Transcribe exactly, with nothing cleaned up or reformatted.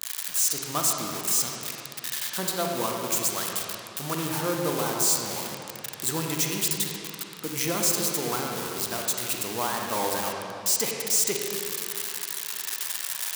The stick must be worth something. Hunted up one which was like it, and when he heard the lad snoring, he was going to change the tune. But just as the landlord was about to take it, the lad bawled out, "Stick, stick!"